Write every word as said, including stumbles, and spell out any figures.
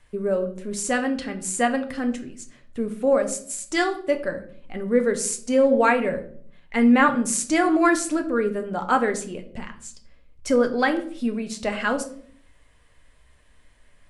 He rode through seven times seven countries, through forests still thicker and rivers still wider, and mountains still more slippery than the others he had passed, till at length he reached a house